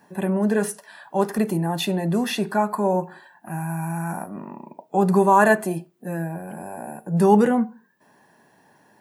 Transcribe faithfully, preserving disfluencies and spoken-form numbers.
premudrost otkriti načine duši kako uh, odgovarati uh, dobrom